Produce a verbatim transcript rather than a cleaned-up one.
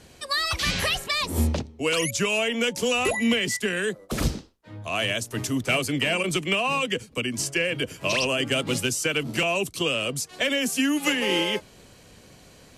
I want it for Christmas! Well, join the club, mister. I asked for two thousand gallons of nog, but instead, all I got was the set of golf clubs, an S U V,